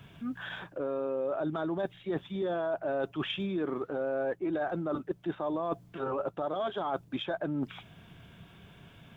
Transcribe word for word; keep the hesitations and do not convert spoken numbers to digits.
المعلومات السياسية تشير إلى أن الاتصالات تراجعت بشأن